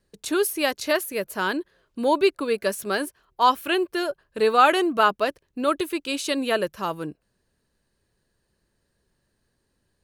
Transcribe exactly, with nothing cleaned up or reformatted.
چھُس یا چھَس یژھان موبی کُوِکس منٛز آفرَن تہٕ ریوارڑَن باپتھ نوٹفکیشن یَلہٕ تھاوُن۔